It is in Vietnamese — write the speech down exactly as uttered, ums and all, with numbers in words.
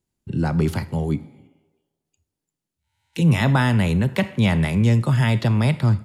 là bị phạt nguội. Cái ngã ba này nó cách nhà nạn nhân có hai trăm mét thôi.